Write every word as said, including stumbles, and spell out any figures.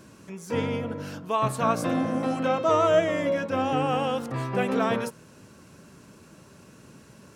Sehen, was hast du dabei gedacht? Dein kleines